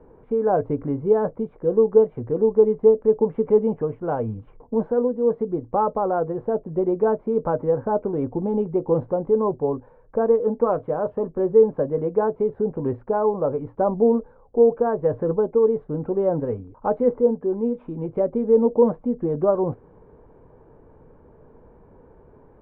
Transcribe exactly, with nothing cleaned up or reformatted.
ceilalți ecleziastici, călugări și călugărițe, precum și credincioși laici. Un salut deosebit Papa l-a adresat delegației Patriarhatului Ecumenic de Constantinopol, care întoarce astfel prezența delegației Sfântului Scaun la Istanbul cu ocazia sărbătorii Sfântului Andrei. Aceste întâlniri și inițiative nu constituie doar un